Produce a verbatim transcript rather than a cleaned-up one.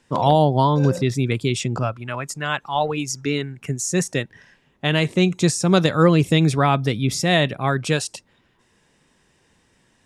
all along with Disney Vacation Club. You know, it's not always been consistent. And I think just some of the early things, Rob, that you said are just